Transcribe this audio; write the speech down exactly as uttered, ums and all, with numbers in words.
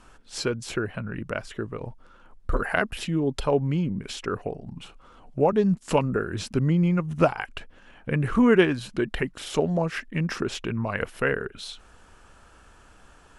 said Sir Henry Baskerville. "Perhaps you will tell me, Mister Holmes, what in thunder is the meaning of that, and who it is that takes so much interest in my affairs?"